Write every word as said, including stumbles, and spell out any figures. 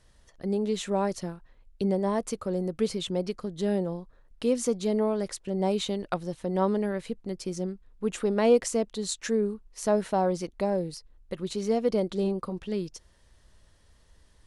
an English writer, in an article in the British Medical Journal, gives a general explanation of the phenomena of hypnotism, which we may accept as true so far as it goes, but which is evidently incomplete.